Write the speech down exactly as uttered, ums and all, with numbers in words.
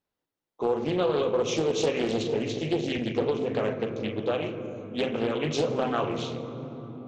Coordina l'elaboració de sèries estadístiques i indicadors de caràcter tributari i en realitza l'anàlisi.